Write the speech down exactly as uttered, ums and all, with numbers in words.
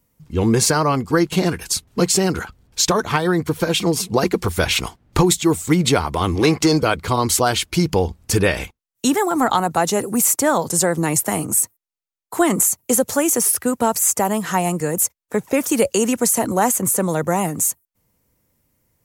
you'll miss out on great candidates like Sandra. Start hiring professionals like a professional. Post your free job on linkedin dot com slash people today. Even when we're on a budget, we still deserve nice things. Quince is a place to scoop up stunning high-end goods for fifty to eighty percent less than similar brands.